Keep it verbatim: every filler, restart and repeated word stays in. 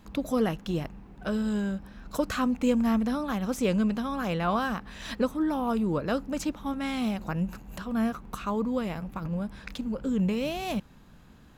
ทุกคนแหละเกลียดเออเขาทำเตรียมงานไปตั้งเท่าไหร่แล้วเขาเสียเงินไปตั้งเท่าไหร่แล้วอะแล้วเขารออยู่แล้วไม่ใช่พ่อแม่ขวัญเท่านั้นเขาด้วยอะฝั่งนู้นคิดว่าอื่นเด้